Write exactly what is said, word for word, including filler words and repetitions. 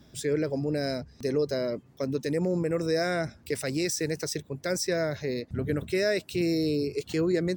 Ciudad de la Comuna de Lota. Cuando tenemos un menor de edad que fallece en estas circunstancias, eh, lo que nos queda es que, es que obviamente